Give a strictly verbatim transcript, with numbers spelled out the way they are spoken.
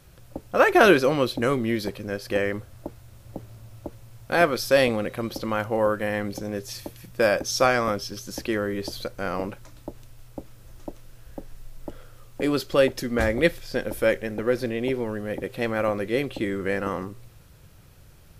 I like how there's almost no music in this game. I have a saying when it comes to my horror games, and it's that silence is the scariest sound. It was played to magnificent effect in the Resident Evil remake that came out on the GameCube, and um,